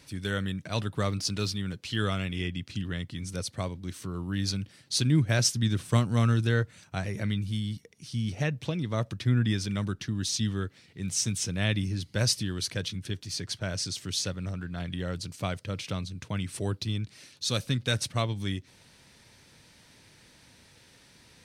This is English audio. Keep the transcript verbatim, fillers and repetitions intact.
you there. I mean, Aldrick Robinson doesn't even appear on any A D P rankings. That's probably for a reason. Sanu has to be the front runner there. I, I mean, he he had plenty of opportunity as a number two receiver in Cincinnati. His best year was catching fifty-six passes for seven hundred ninety yards and five touchdowns in twenty fourteen. So I think that's probably